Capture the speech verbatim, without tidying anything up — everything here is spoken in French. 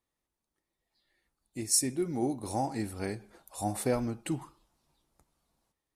Et ces deux mots grands et vrais renferment tout.